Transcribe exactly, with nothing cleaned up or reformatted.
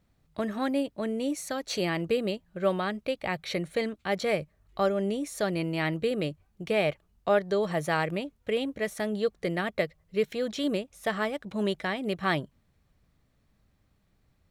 उन्होंने उन्नीस सौ छियानबे में रोमांटिक एक्शन फिल्म अजय और उन्नीस सौ निन्यानबे में गैर और दो हजार में प्रेम प्रसंग युक्त नाटक रिफ्यूजी में सहायक भूमिकाएँ निभाईं।